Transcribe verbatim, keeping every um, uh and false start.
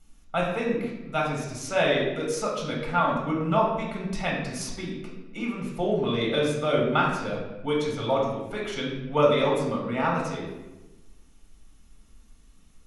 I think, that is to say, that such an account would not be content to speak, even formally, as though matter, which is a logical fiction, were the ultimate reality.